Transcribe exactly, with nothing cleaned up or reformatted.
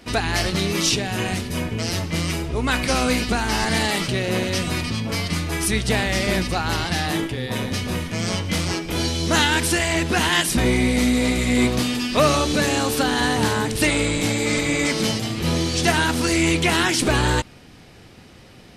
Párnyújság, umakovi pánenky, svítěj pánenky. Má chci bez vík, opil se a chci, štáflík až pán.